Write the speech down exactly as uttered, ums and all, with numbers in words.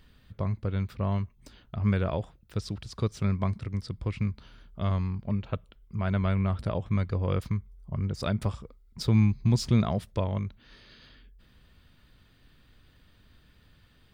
Bank bei den Frauen, haben wir da auch versucht, das Kurzhanteln Bankdrücken zu pushen ähm, und hat meiner Meinung nach da auch immer geholfen und ist einfach zum Muskeln aufbauen